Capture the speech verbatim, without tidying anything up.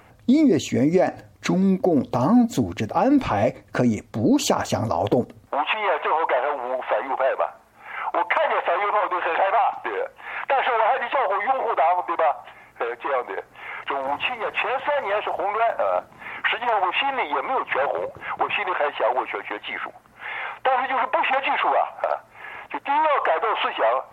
音乐学院中共党组织的安排可以不下乡劳动。五七年最后改成五反右派吧，我看见反右派我都很害怕，对，但是我还得叫我拥护党，对吧？呃，这样的，这五七年前三年是红砖啊，实际上我心里也没有全红，我心里还想我想学技术，但是就是不学技术啊啊，就一定要改造思想。